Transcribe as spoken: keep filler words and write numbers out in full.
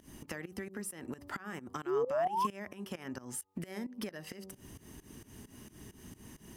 thirty-three percent with Prime on all body care and candles. Then get a fifty